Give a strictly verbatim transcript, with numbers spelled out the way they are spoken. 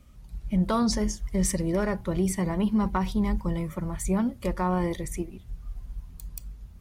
Entonces, el servidor actualiza la misma página con la información que acaba de recibir.